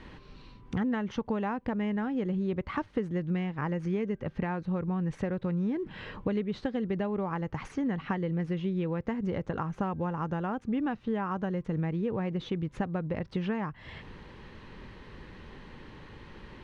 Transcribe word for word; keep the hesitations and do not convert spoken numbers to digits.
عندنا الشوكولا كمان يلي هي بتحفز الدماغ على زيادة إفراز هرمون السيروتونين واللي بيشتغل بدوره على تحسين الحالة المزاجية وتهدئة الأعصاب والعضلات بما فيها عضلة المريء، وهذا الشيء بيتسبب بارتجاع